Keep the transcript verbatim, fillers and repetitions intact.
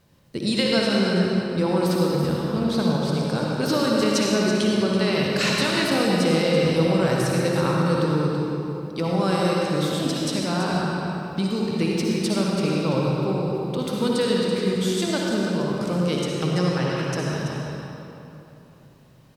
일에 가서는 영어를 쓰거든요. 한국 사람 없으니까. 그래서 이제 제가 느끼는 건데, 가정에서 이제 영어를 안 쓰게 되면 아무래도 영어의 그 수준 자체가 미국 네이티브처럼 되기가 어렵고, 또 두 번째는 이제 교육 수준 같은 거, 그런 게 이제 영향을 많이 받잖아요.